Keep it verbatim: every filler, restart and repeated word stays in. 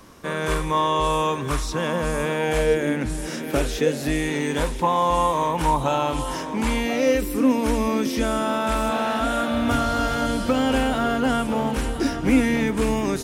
امام حسین فرش زیر پامو هم میفروشم، من پر علمو میبوسم.